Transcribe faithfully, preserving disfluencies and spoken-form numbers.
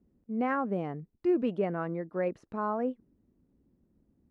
Now then, do begin on your grapes, Polly.